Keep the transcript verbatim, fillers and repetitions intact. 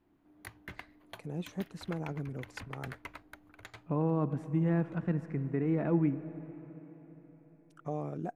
كان عايش في حته اسمها العجمي لو تسمع عنها. اه بس دي هي في اخر اسكندريه قوي. اه لا،